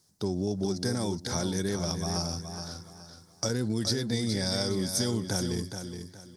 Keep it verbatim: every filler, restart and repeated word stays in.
तो वो बोलते ना उठा ले रे बाबा, अरे मुझे नहीं यार, उसे उठा ले।